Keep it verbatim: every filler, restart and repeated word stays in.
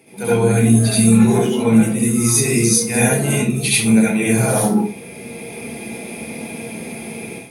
igitabo hari ingingo komite yizeye zijyanye n'inshingano yahawe